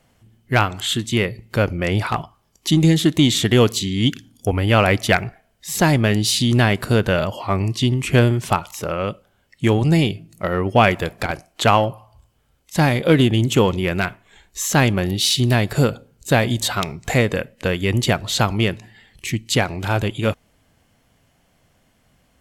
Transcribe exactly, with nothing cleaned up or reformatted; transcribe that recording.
让世界更美好。今天是第十六集，我们要来讲塞门西奈克的黄金圈法则，由内而外的感召。在二零零九年啊，塞门西奈克在一场 T E D 的演讲上面去讲他的一个